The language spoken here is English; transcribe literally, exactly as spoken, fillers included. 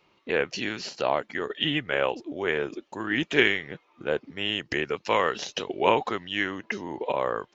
If you start your emails with "Greeting, let me be the first to welcome you to our